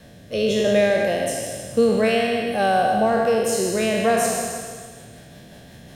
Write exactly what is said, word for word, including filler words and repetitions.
Asian Americans who ran uh, markets, who ran restaurants.